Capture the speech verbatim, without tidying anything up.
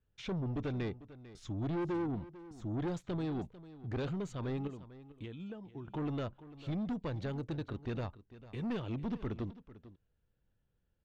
വർഷം മുമ്പ് തന്നെ സൂര്യോദയവും സൂര്യാസ്തമയവും ഗ്രഹണ സമയങ്ങളും എല്ലാം ഉൾക്കൊള്ളുന്ന ഹിന്ദു പഞ്ചാംഗത്തിന്റെ കൃത്യത എന്നെ അത്ഭുതപ്പെടുത്തുന്നു.